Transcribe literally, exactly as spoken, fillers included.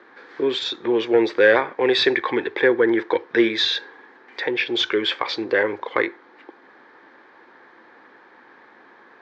those those ones there only seem to come into play when you've got these tension screws fastened down quite